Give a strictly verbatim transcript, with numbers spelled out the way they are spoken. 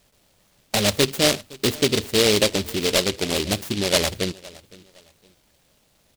A la fecha, este trofeo era considerado como el máximo galardón